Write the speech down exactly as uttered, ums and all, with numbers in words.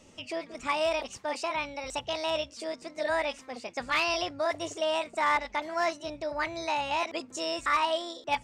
it shoots with higher exposure, and the second layer it shoots with lower exposure. So finally both these layers are converged into one layer which is high definition